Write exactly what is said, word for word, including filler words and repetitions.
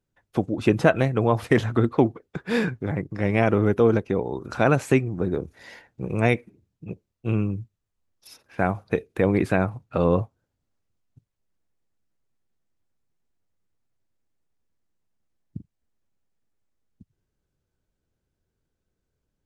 phục vụ chiến trận đấy đúng không? Thế là cuối cùng gái, gái Nga đối với tôi là kiểu khá là xinh, bởi vì ngay ừ, sao thế, thế ông nghĩ sao? Ờ.